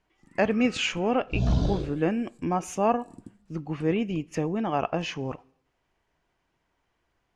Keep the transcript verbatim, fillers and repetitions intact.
armi d Cur i iqublen Maṣer deg ubrid yettawin ɣer Acur.